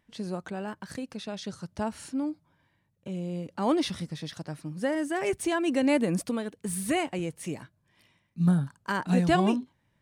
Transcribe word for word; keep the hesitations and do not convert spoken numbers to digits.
שזו הכללה הכי קשה שחטפנו, אה, העונש הכי קשה שחטפנו. זה, זה היציאה מגן עדן, זאת אומרת, זה היציאה. מה? העירום? מ...